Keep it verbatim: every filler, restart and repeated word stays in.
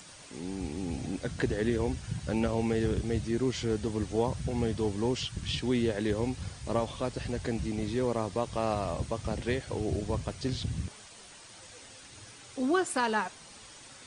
نأكد عليهم انهم ما يديروش دوبل فوا وما يدوبلوش شويه عليهم، راه واخا حنا كندينيجيو راه باقا باقا الريح وباقا الثلج. وصل